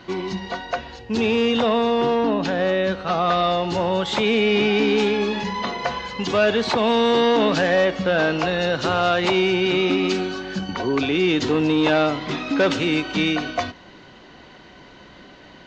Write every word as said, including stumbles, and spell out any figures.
मीलों है खामोशी, बरसों है तन्हाई, भूली दुनिया कभी की